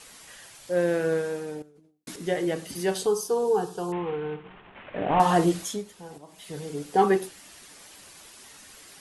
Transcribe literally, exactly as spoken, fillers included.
Euh, Il y, a, il y a plusieurs chansons. Attends. Euh, ah, les titres. Oh, purée, les... Non, mais